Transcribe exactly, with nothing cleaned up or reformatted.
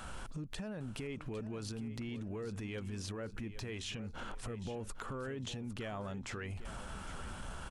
Lieutenant Gatewood was indeed worthy of his reputation for both courage and gallantry.